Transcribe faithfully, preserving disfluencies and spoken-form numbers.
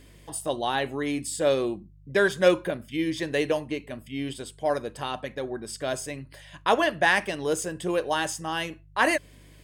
the live read, so there's no confusion. They don't get confused as part of the topic that we're discussing. I went back and listened to it last night. I didn't